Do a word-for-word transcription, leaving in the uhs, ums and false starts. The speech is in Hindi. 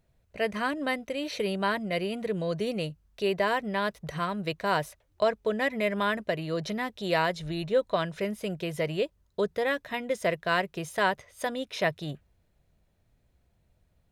प्रधानमंत्री श्रीमान नरेन्द्र मोदी ने केदारनाथ धाम विकास और पुनर्निर्माण परियोजना की आज वीडियो कॉन्फ्रेंसिंग के जरिए उत्तराखंड सरकार के साथ समीक्षा की।